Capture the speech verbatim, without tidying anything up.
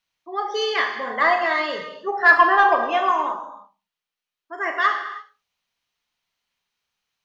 เพราะว่าพี่อ่ะบ่นได้ไงลูกค้าเขาไม่มาบ่นเมี่ยงหรอกเข้าใจปะ